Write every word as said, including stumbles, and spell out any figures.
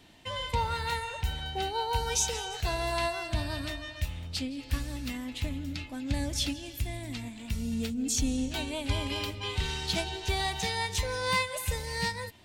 无限好，只怕那春光老去在眼前，趁着这春色